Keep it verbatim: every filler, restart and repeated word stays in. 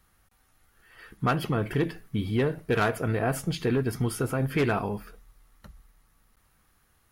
Manchmal tritt, wie hier, bereits an der ersten Stelle des Musters ein Fehler auf.